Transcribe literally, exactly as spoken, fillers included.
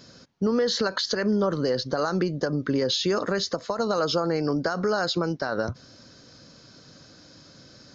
Només l'extrem nord-est de l'àmbit d'ampliació resta fora de la zona inundable esmentada.